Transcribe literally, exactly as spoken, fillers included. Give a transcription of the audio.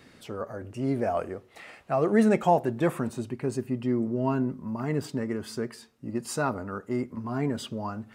or our d value. Now the reason they call it the difference is because if you do one minus negative six, you get seven, or eight minus one,